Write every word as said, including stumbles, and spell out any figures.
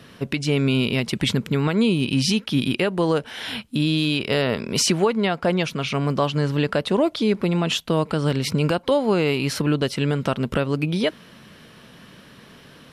эпидемии и атипичной пневмонии, и Зики, и Эболы. И сегодня, конечно же, мы должны извлекать уроки и понимать, что оказались не готовы, и соблюдать элементарные правила гигиены.